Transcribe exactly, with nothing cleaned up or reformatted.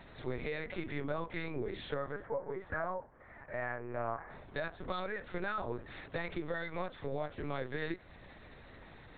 We're here to keep you milking. We service what we sell. And uh, that's about it for now. Thank you very much for watching my video.